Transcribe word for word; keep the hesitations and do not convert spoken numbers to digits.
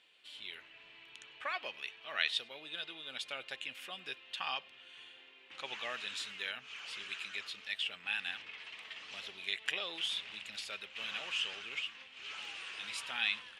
here. Probably. Alright, so what we're gonna do, we're gonna start attacking from the top. A couple gardens in there. See if we can get some extra mana. Once we get close, we can start deploying our soldiers. And it's time